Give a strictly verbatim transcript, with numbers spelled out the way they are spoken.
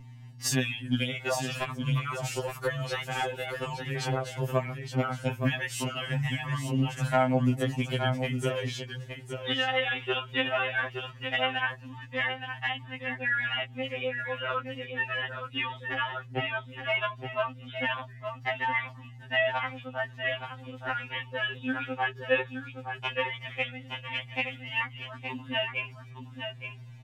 Zij leven als een alsof kunnen zijn uitleggen op deze afgevangen is nagewerkt zonder een hele zonder te gaan om de techniek en aan om de is. Ja, ja, ik dacht, ja, ja, ik dacht, en eindelijk er weer midden in de audio die ons helpt, Nederlands in Nederland, Nederlands in Nederland, en daar komt de Nederlanders vanuit de Nederlanders staan met de zuurs vanuit de zuurs vanuit de chemische, chemische, chemische, chemische,